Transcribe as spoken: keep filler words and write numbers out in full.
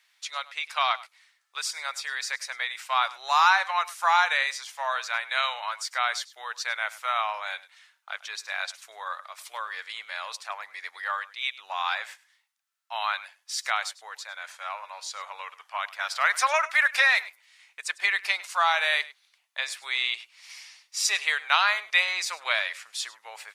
watching on Peacock, listening on Sirius X M eighty-five, live on Fridays, as far as I know, on Sky Sports N F L, and I've just asked for a flurry of emails telling me that we are indeed live on Sky Sports N F L, and also hello to the podcast audience. Hello to Peter King! It's a Peter King Friday as we sit here nine days away from Super Bowl